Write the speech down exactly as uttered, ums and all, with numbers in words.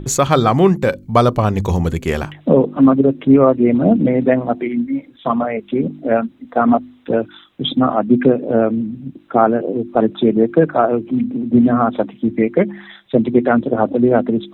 සහ ළමුන්ට බලපාන්නේ කොහොමද කියලා. ඔව් අමතර කියවාගේම මේ දැන් අපි ඉන්නේ සමයකේ ඉතාමත් උෂ්ණ අධික කාල පරිච්ඡේදයක දින හා සති කිහිපයක සෙන්ටිග්‍රේඩ් අංශ හතළිස් හතළිස්